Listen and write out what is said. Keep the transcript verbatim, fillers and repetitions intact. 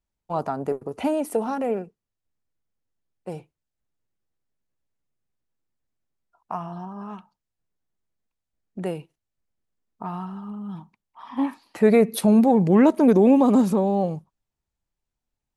영화도 안 되고 테니스 활을 네. 아, 네. 아, 되게 정보를 몰랐던 게 너무 많아서